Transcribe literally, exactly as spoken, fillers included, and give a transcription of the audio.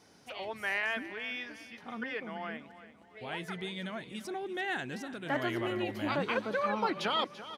It's old man, please. He's pretty annoying. Why is he being annoying? He's an old man. There's nothing annoying about an old man. I'm doing my job.